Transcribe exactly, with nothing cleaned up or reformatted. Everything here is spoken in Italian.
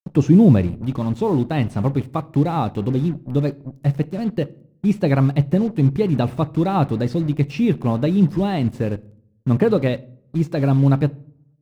sui numeri, dico non solo l'utenza, ma proprio il fatturato, dove, gli, dove effettivamente Instagram è tenuto in piedi dal fatturato, dai soldi che circolano, dagli influencer. Non credo che Instagram, una piattaforma